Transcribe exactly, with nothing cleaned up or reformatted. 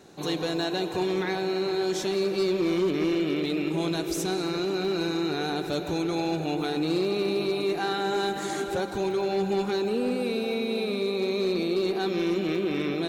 طبن لكم عن شيء منه نفسا فكلوه هنيئا فكلوه هنيئا